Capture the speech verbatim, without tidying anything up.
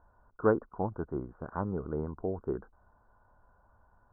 Great quantities are annually imported.